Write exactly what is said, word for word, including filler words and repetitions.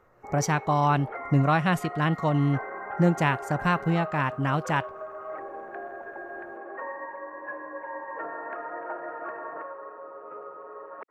ประชากรหนึ่งร้อยห้าสิบล้านคนเนื่องจากสภาพภูมิอากาศหนาวจัด